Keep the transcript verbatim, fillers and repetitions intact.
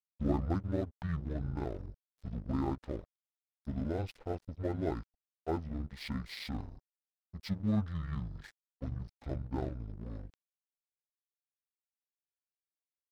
though I might not be one now for the way I talk. For the last half of my life, I've learned to say sir. It's a word you use when you've come down in the world.